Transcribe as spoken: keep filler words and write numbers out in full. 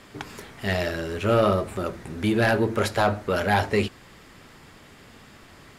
र विवाहको प्रस्ताव राख्दै